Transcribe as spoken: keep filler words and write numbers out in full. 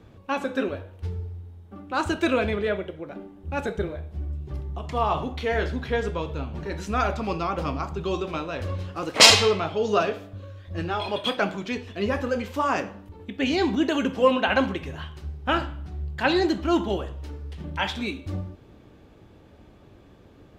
நான் செத்துருவேன் நான் செத்துருவேன் நீ வெளியே விட்டு போடா நான் செத்துருவேன் Appa, who cares? Who cares about them? Okay, this is not a Tamil Nadaham. I have to go live my life. I was a caterpillar my whole life, and now I'm a pattan poochie, and you have to let me fly. இப்போ ஏன் வீட்டை விட்டு போகணும்னு அடம் பிடிக்கிறா? ஆ? கல்யாணத்துக்கு பிறகு போவேன். Actually,